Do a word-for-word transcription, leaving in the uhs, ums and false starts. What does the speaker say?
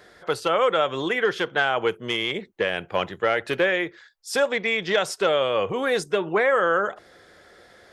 Episode of Leadership Now with me, Dan Pontefract. Today, Sylvie Di Giusto, who is the wearer